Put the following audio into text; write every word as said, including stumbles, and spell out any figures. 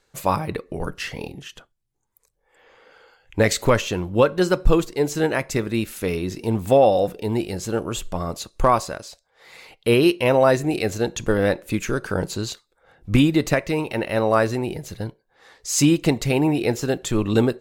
modified or changed. Next question. What does the post-incident activity phase involve in the incident response process? A, analyzing the incident to prevent future occurrences. B, detecting and analyzing the incident. C, containing the incident to limit